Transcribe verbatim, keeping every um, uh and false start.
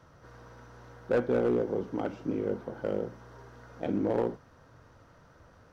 That area was much nearer for her and more